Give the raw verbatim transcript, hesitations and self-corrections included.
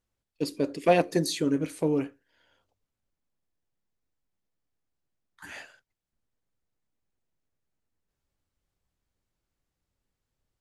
Aspetta, fai attenzione, per favore.